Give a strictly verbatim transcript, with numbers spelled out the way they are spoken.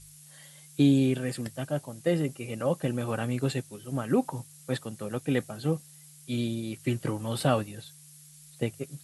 Y resulta que acontece que, que no, que el mejor amigo se puso maluco, pues con todo lo que le pasó y filtró unos audios. ¿Usted qué,